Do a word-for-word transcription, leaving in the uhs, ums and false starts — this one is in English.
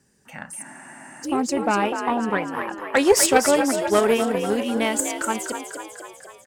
Sponsored by Ombre Lab. Are you struggling with bloating, moodiness, constipation?